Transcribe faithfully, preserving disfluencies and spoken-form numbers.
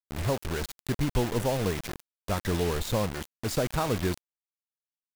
health risks to people of all ages. Doctor Laura Saunders, a psychologist,